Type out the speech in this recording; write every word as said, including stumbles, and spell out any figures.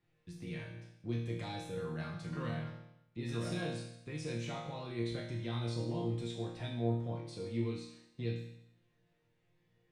is the end with the guys that are around to correct. As it says, they said shot quality expected Giannis alone to score ten more points. So he was he had